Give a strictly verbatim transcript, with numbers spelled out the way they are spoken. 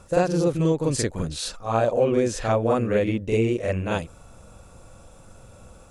That is of no consequence. I always have one ready day and night.